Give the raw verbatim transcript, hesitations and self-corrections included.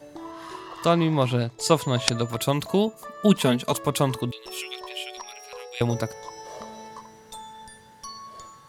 to mi może cofnąć się do początku, uciąć od początku do naszego pierwszego markera, bo ja mu tak